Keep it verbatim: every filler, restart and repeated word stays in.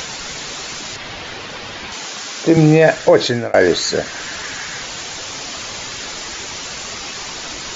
Ты мне очень нравишься.